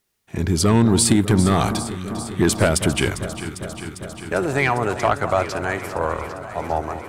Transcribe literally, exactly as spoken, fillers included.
And his own received him not. Here's Pastor Jim. The other thing I want to talk about tonight for a moment